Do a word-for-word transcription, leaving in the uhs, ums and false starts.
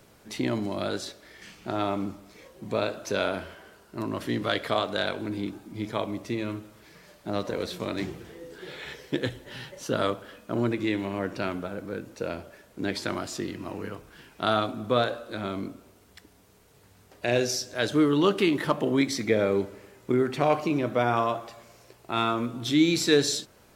Tim was, um, but uh, I don't know if anybody caught that when he, he called me Tim. I thought that was funny. So I wanted to give him a hard time about it, but uh, next time I see him, I will. Uh, but um, as as we were looking a couple weeks ago, we were talking about um, Jesus